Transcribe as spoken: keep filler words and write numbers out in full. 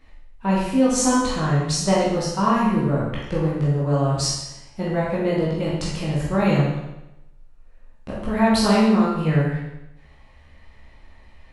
I feel sometimes that it was I who wrote The Wind in the Willows and recommended it to Kenneth Grahame. But perhaps I am wrong here.